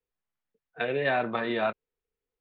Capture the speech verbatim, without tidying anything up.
अरे यार भाई यार,